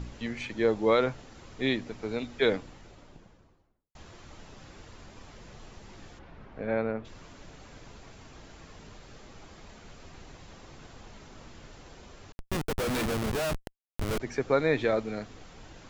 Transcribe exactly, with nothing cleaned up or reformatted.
Eu cheguei agora. Ei, tá fazendo o quê? É, né? Tá planejando já? Vai ter que ser planejado, né?